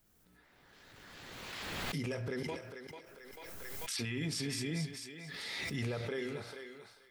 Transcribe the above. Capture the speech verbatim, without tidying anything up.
Y la pregunta, sí, sí, sí, y la pregunta.